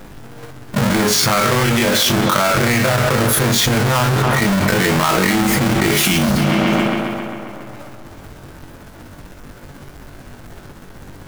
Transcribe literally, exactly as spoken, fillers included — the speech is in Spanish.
Desarrolla su carrera profesional entre Madrid y Pekín.